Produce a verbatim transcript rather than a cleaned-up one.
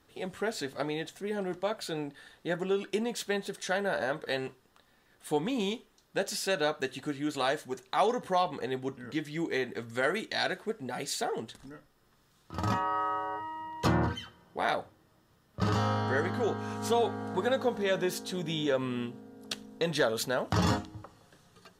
impressive. I mean, it's three hundred bucks and you have a little inexpensive China amp, and for me, that's a setup that you could use live without a problem, and it would yeah. give you a, a very adequate, nice sound. Yeah. Wow. Very cool. So, we're gonna compare this to the um, Angelus now.